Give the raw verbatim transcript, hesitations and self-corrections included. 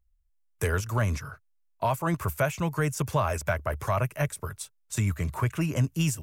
There's Grainger, offering professional-grade supplies backed by product experts so you can quickly and easily